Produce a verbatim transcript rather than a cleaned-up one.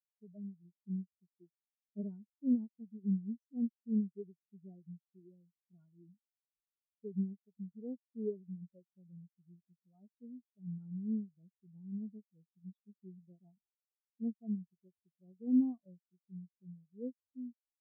Subanaristinistiku, rasni napadi i na islamsku i na budistsku zajednicu u Australiji. Klub nesretnih Rossi u ovim predstavljenih Željko Kovačević sa manje od deset dana do predsjedničkih izbora. Na samom početku programa osvrćemo se na vijesti